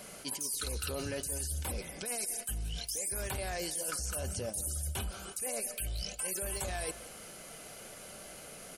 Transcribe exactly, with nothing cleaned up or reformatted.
It you pay, come let us beg, beg. Beg on the eyes of Satan. Beg, beg on the eyes.